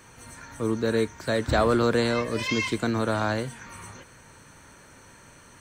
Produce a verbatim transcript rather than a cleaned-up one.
और उधर एक साइड चावल हो रहे हैं और इसमें चिकन हो रहा है।